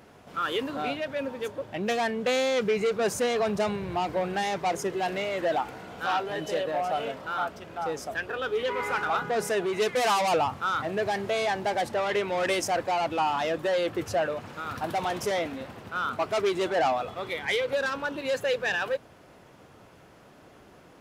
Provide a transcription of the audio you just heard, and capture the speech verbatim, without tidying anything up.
ఎందుకు బీజేపీ ఎందుకు చెప్పు? ఎందుకంటే బీజేపీ వస్తే కొంచెం మాకు ఉన్న పరిస్థితులన్నీ ఇదిలా బీజేపీ రావాలా, ఎందుకంటే అంత కష్టపడి మోడీ సర్కార్ అట్లా అయోధ్య చేయించాడు, అంత మంచిగా అయింది, పక్క బీజేపీ రావాలా. అయోధ్య రామ మందిర్ చేస్తే అయిపోయారా?